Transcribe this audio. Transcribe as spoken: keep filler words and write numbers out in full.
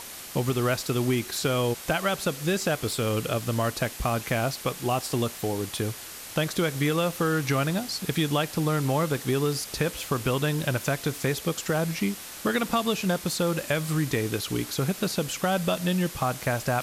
over the rest of the week. So that wraps up this episode of the Martech Podcast, but lots to look forward to. Thanks to Akvile for joining us. If you'd like to learn more of Akvile's tips for building an effective Facebook strategy, we're going to publish an episode every day this week, so hit the subscribe button in your podcast app